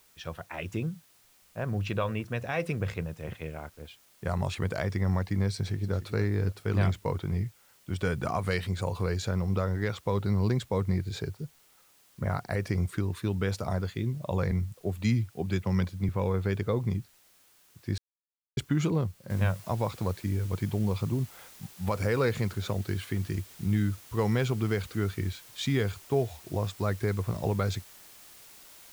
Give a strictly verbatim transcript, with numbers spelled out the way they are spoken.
is over Eiting. Hè, moet je dan niet met Eiting beginnen tegen Heracles? Ja, maar als je met Eiting en Martinez, dan zet je daar twee, uh, twee ja. linkspoten neer. Dus de, de afweging zal geweest zijn om daar een rechtspoot en een linkspoot neer te zetten. Maar ja, Eiting viel, viel best aardig in. Alleen of die op dit moment het niveau heeft, weet ik ook niet. Het is, het is puzzelen en ja. afwachten wat hij, wat hij donderdag gaat doen. Wat heel erg interessant is, vind ik, nu Promes op de weg terug is, Ziyech toch last blijkt te hebben van allebei zijn